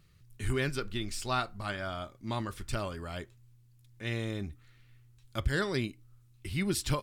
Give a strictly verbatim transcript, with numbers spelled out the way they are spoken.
who ends up getting slapped by uh, Mama Fratelli, right? And apparently he was told,